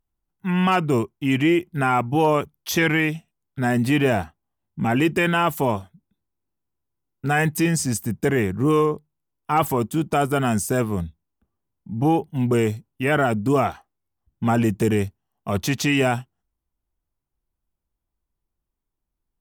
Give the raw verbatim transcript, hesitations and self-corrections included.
mmadụ iri na abụọ chịrị Naịjirịa malite n'afọ nineteen sixty-three ruo afọ two thousand seven, bụ mgbe Yar'Adua malitere ọchịchị ya.